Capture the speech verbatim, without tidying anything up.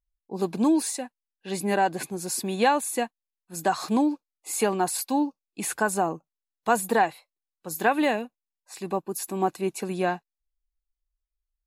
улыбнулся, жизнерадостно засмеялся, вздохнул, сел на стул и сказал: «Поздравь!» «Поздравляю», — с любопытством ответил я.